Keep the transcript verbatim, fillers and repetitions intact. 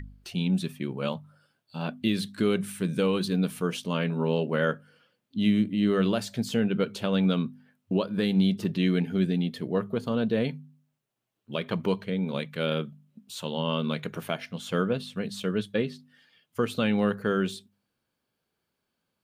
teams, if you will, uh, is good for those in the first line role where you you are less concerned about telling them what they need to do and who they need to work with on a day, like a booking, like a salon, like a professional service, right? Service-based. First line workers,